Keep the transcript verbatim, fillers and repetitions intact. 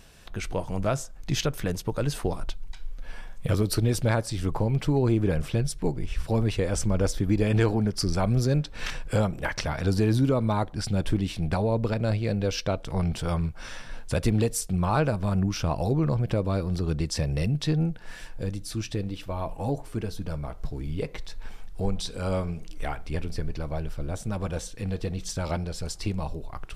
gesprochen und was die Stadt Flensburg alles vorhat. Ja, so zunächst mal herzlich willkommen, Turo, hier wieder in Flensburg. Ich freue mich ja erstmal, dass wir wieder in der Runde zusammen sind. Ähm, ja klar, also der Südermarkt ist natürlich ein Dauerbrenner hier in der Stadt und ähm, seit dem letzten Mal, da war Nusha Aubel noch mit dabei, unsere Dezernentin, äh, die zuständig war auch für das Südermarkt-Projekt. Und ähm, ja, die hat uns ja mittlerweile verlassen, aber das ändert ja nichts daran, dass das Thema hochaktuell